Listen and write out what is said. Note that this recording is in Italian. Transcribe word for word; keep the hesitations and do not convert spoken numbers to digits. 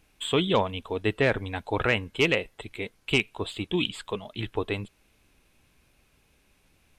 Il flusso ionico determina correnti elettriche che costituiscono il potenziale.